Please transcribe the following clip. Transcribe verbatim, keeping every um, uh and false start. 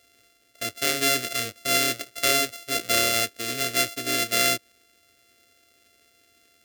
attended and played college football at the University of Arizona.